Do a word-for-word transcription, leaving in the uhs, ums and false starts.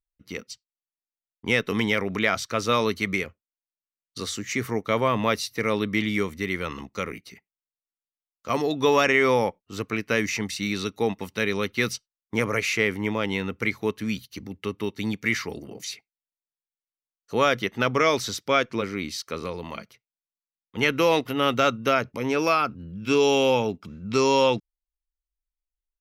отец. «Нет у меня рубля, сказала тебе». Засучив рукава, мать стирала белье в деревянном корыте. «Кому говорю?» — заплетающимся языком повторил отец, не обращая внимания на приход Витьки, будто тот и не пришел вовсе. «Хватит, набрался, спать ложись», — сказала мать. «Мне долг надо отдать, поняла? Долг, долг!»